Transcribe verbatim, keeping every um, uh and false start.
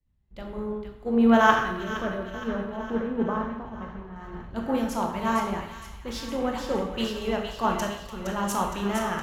แต่มึงกูมีเวลาอ่านเยอะกว่าเดิมตั้งเยอะเพราะว่ากูได้อยู่บ้านไม่ต้องออกไปทำงานอะแล้วกูยังสอบไม่ได้เลยอะเลยคิดดูว่าถ้าเกิดว่าปีนี้แบบก่อนจะถึงเวลาสอบปีหน้า